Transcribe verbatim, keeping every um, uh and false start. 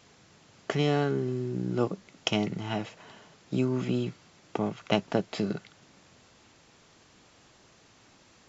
clear look can have U V protected too